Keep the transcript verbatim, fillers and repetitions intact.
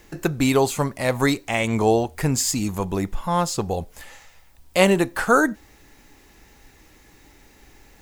at the Beatles from every angle conceivably possible. And it occurred